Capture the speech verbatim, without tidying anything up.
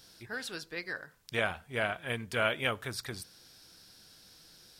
Hers was bigger. Yeah, yeah. And, uh, you know, because because